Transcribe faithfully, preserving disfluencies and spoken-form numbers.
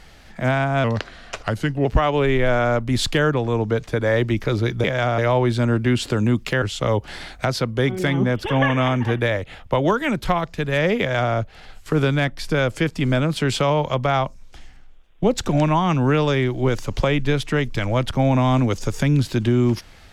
Uh, I think we'll probably uh, be scared a little bit today because they, uh, they always introduce their new care. So that's a big thing that's going on today. But we're going to talk today uh, for the next uh, fifty minutes or so about what's going on really with the Play District and what's going on with the things to do